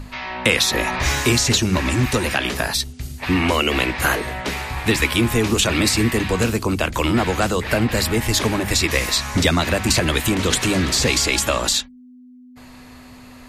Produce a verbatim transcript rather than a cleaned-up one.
Ese, ese es un momento Legalitas. Monumental. Desde quince euros al mes siente el poder de contar con un abogado tantas veces como necesites. Llama gratis al novecientos cien seiscientos sesenta y dos.